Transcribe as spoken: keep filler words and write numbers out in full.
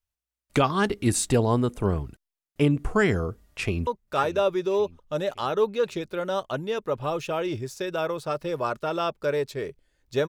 God is still on the throne, and prayer changes. કાયદાવિદો અને આરોગ્ય ક્ષેત્રના અન્ય પ્રભાવશાળી હિસ્સેદારો સાથે વાર્તાલાપ કરે છે, જેમ